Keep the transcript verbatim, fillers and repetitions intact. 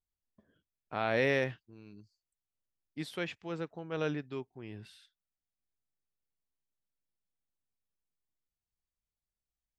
Ah, é? Hum. E sua esposa, como ela lidou com isso?